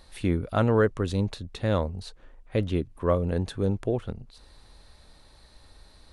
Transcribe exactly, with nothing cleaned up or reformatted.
Few unrepresented towns had yet grown into importance.